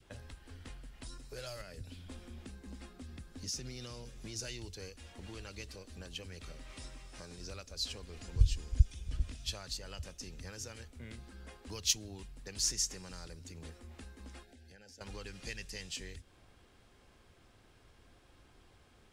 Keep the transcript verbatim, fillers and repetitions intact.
Well, alright. You see me, you know, me as a youth, eh, I go in a ghetto in a Jamaica, and there's a lot of struggle to go through. Charge you a lot of things, you understand me? Mm. Go through them system and all them things. You understand? Go to them penitentiary.